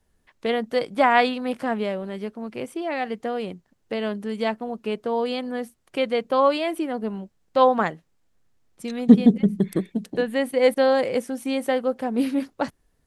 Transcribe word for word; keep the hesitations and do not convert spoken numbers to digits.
Pero entonces ya ahí me cambia de una, yo como que sí, hágale todo bien. Pero entonces ya como que todo bien no es que de todo bien, sino que mu- todo mal. ¿Sí me entiendes? Entonces eso, eso sí es algo que a mí me pasa.